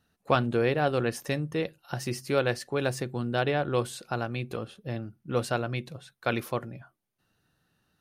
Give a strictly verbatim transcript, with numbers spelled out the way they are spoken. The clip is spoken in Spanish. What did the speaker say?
Cuando era adolescente, asistió a la escuela secundaria Los Alamitos en Los Alamitos, California.